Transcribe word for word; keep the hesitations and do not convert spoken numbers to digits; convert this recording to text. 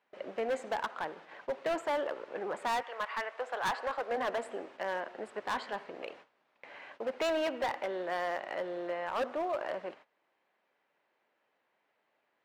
بنسبة أقل، وبتوصل ساعات المرحلة بتوصل عشر ناخد منها بس نسبة عشرة في المية، وبالتالي يبدأ العضو في